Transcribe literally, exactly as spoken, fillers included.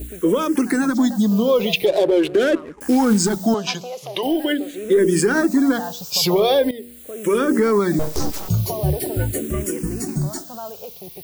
Вам только надо будет немножечко обождать, он закончит дубль и обязательно с вами поговорит.